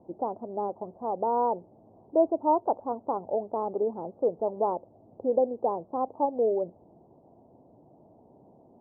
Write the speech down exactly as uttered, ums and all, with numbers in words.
ที่การทำนาของชาวบ้านโดยเฉพาะกับทางฝั่งองค์การบริหารส่วนจังหวัดที่ได้มีการทราบข้อมูล